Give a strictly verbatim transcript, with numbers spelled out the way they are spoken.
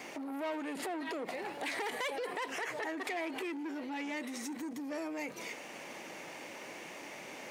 We wonen zo toch. En krijg kinderen, maar jij die zitten er wel mee.